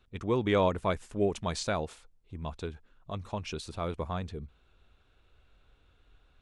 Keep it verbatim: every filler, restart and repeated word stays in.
"It will be odd if I thwart myself," he muttered, unconscious that I was behind him.